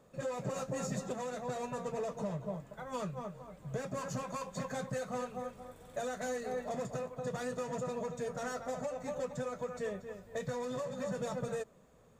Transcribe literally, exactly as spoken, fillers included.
অপরাধী সৃষ্টি হওয়ার একটা অন্যতম লক্ষণ। কারণ ব্যাপক সংখ্যক শিক্ষার্থী এখন এলাকায় অবস্থান করছে, বাড়িতে অবস্থান করছে, তারা কখন কি করছে না করছে এটা অভিভাবক হিসেবে আপনাদের